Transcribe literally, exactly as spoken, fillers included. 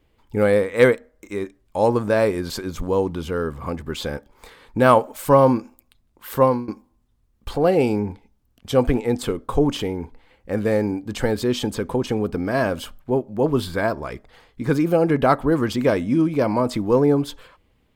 You know, it, it, all of that is is well deserved, one hundred percent. Now, from from playing, jumping into coaching, and then the transition to coaching with the Mavs, what what was that like? Because even under Doc Rivers, you got you, you got Monty Williams.